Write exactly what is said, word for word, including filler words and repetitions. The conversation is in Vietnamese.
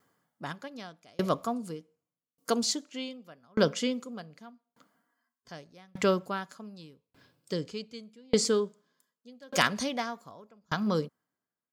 Bạn có nhờ cậy vào công việc, công sức riêng và nỗ lực riêng của mình không? Thời gian trôi qua không nhiều từ khi tin Chúa Giêsu, nhưng tôi cảm thấy đau khổ trong khoảng mười năm.